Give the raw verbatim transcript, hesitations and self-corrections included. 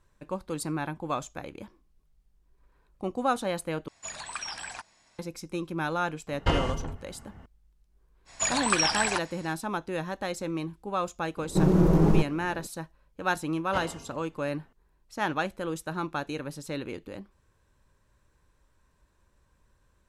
kohtuullisen määrän kuvauspäiviä. Kun kuvausajasta joutuu tinkimään laadusta ja työolosuhteista. Vähemmillä päivillä tehdään sama työ hätäisemmin, kuvauspaikoissa, kuvien määrässä ja varsinkin valaisussa oikoen, sään vaihteluista hampaat irvessä selviytyen.